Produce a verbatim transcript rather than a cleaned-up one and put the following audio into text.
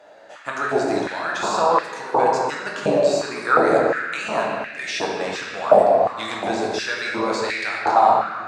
Hendrick is the largest seller of Corvettes in the Kansas City area, and they ship nationwide. You can visit Chevy U S A dot com